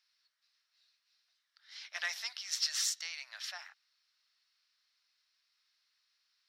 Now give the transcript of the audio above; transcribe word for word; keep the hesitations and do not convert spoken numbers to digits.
And I think he's just stating a fact.